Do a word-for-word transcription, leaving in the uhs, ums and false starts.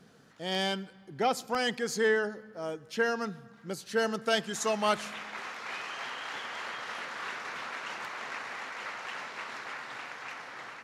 And Gus Frank is here. Uh, Chairman, Mister Chairman, thank you so much.